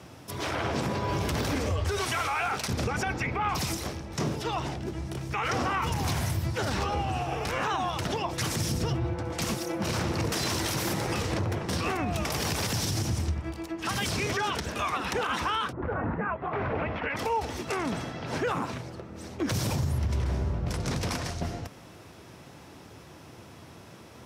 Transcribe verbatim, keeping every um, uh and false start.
蜘蛛侠来了，拿下警报！打掉他！ 他们急着打他，下放我们全部！